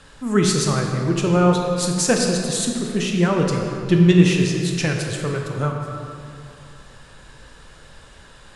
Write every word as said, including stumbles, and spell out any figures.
Every society which allows successes to superficiality diminishes its chances for mental health.